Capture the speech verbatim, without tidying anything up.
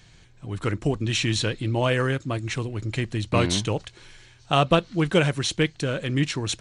Uh, we've got important issues uh, in my area, making sure that we can keep these boats mm-hmm. stopped. Uh, but we've got to have respect uh, and mutual respect